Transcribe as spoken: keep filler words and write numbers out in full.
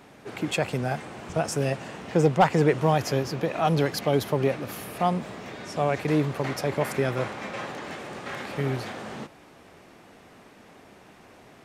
Keep checking that. So that's there. Because the back is a bit brighter, it's a bit underexposed probably at the front. So I could even probably take off the other cues.